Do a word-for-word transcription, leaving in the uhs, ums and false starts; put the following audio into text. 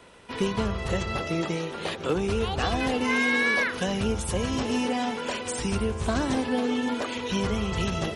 தினம் தட்டுதே உயிர் நாடி பயிர் செய்கிறார் சிறு பார்வை இறை